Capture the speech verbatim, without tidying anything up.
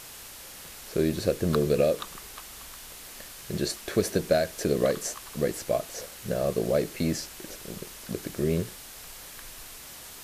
So you just have to move it up and just twist it back to the right right spots. Now the white piece with the green.